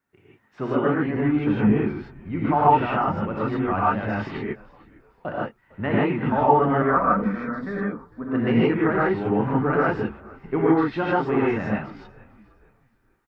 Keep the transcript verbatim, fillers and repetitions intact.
Celebrity interviews or news. You call the shots on what's on your podcast here. But now you can call in on your auto insurance too, with the Name Your Price rule from Progressive. It works just the way it sounds.